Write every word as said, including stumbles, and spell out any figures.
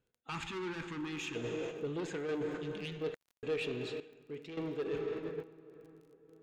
After the Reformation, the Lutheran and Anglican traditions retained the